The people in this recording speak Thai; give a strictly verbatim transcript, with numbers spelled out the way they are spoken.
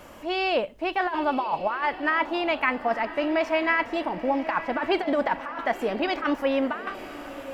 พี่พี่กำลังจะบอกว่าหน้าที่ในการโค้ช acting ไม่ใช่หน้าที่ของผู้กำกับใช่ปะพี่จะดูแต่ภาพแต่เสียงพี่ไปทำฟิล์มปะ